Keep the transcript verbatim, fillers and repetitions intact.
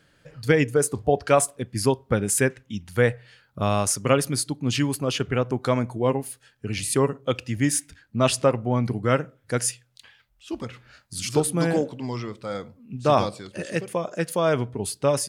две хиляди и двеста подкаст, епизод петдесет и две. А, събрали сме се тук на живо с нашия приятел Камен Коларов, режисьор, активист, наш стар боен другар. Как си? Супер. Защо За, сме... Доколкото може в тази да, ситуация. Е, е, това, е, това е въпрос. Тази